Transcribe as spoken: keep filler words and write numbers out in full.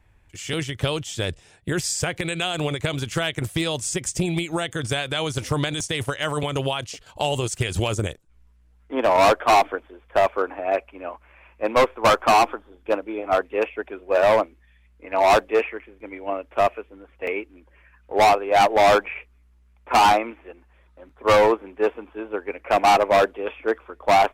Just shows you, Coach, that you're second to none when it comes to track and field. sixteen meet records. That that was a tremendous day for everyone to watch all those kids, wasn't it? You know, our conference is tougher than heck, you know, and most of our conference is going to be in our district as well. And, you know, our district is going to be one of the toughest in the state. And a lot of the at-large times and, and throws and distances are going to come out of our district for Class